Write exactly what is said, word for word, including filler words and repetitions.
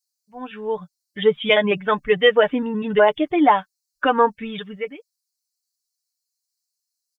Bonjour, je suis un exemple de voix féminine de a cappella. Comment puis-je vous aider?